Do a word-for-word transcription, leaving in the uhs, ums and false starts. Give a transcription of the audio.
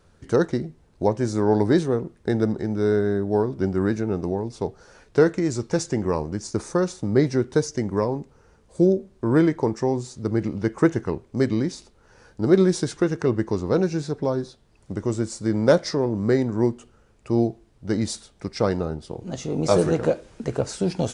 Turkey, what is the role of Israel in the, in the world, in the region and the world? So Turkey is a testing ground. It's the first major testing ground who really controls the, middle, the critical Middle East. And the Middle East is critical because of energy supplies, because it's the natural main route to the east, to China and so on. Значи, мисля дека дека всушност